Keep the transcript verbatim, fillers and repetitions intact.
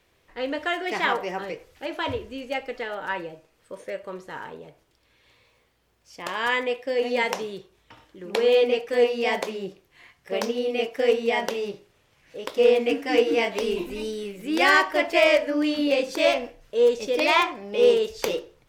Ay, me cargo chao. Ay, Fanny, dizia que chao ayad. Faut faire comme ça, ayad. Shane que yadi. Luene que yadi. Canine que yadi. Ekene que yadi. Dizia que te dui eche. Eche le, eche.